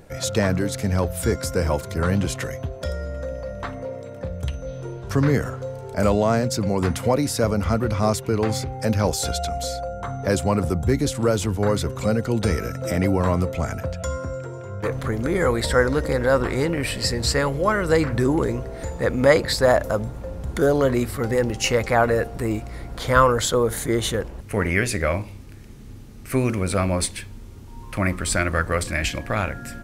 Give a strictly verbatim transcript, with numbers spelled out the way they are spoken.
Standards can help fix the healthcare industry. Premier, an alliance of more than twenty-seven hundred hospitals and health systems, has one of the biggest reservoirs of clinical data anywhere on the planet. At Premier, we started looking at other industries and saying, what are they doing that makes that ability for them to check out at the counter so efficient? forty years ago, food was almost twenty percent of our gross national product.